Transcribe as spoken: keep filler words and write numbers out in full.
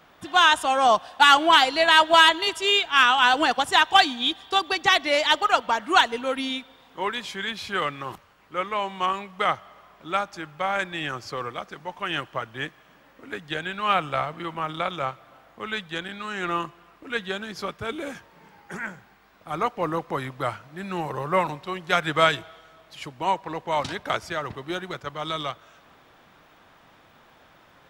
ti bá a sọ̀rọ̀ àwọn àìlera wa ní tí àwọn ẹ̀kọ́ tí a kọ́ yìí tó gbé jáde a gbọ́dọ̀ gbàdúrà lé lórí. Oríṣiríṣi ọ̀nà lọ́lọ́run máa ń gbà láti bá ènìyàn sọ̀rọ̀ láti bọ́kàn yẹn pàdé. Ó lè jẹ́ nínú àlá bí ó máa lálàá, ó lè jẹ́ nínú ìran, ó lè jẹ́ nínú ìsọtẹ́lẹ̀. Àlọ́pọ̀lọpọ̀ ìgbà nínú ọ̀rọ̀ Ọlọ́run tó ń jáde báyìí, ṣùgbọ́n ọ̀pọ̀lọpọ̀ àwọn oníkà sí àròpé bí ó rí gbàtà bá lálàá